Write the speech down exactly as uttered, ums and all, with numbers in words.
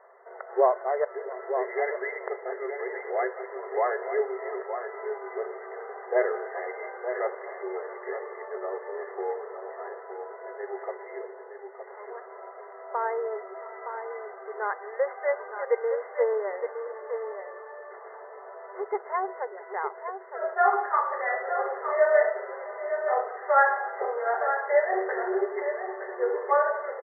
Well, I got this. Well, you got to read sometimes those reading why people wire deals with you, wire deals with better and trust you and you can develop a rapport and they will come to you and they will come to you. Fires, fires, do not listen to the naysayers. Take a chance on yourself. So self-confidence, self-fearless, self-trust in your ability to work